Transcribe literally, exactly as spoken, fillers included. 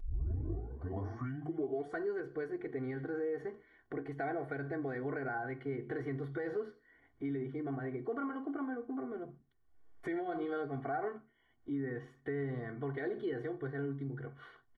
Por fin, como dos años después de que tenía el tres D S, porque estaba en oferta en Bodega Aurrerá de que trescientos pesos, y le dije a mi mamá de que cómpramelo, cómpramelo, cómpramelo. Simón, y me lo compraron, y de este, porque era liquidación, pues era el último, creo.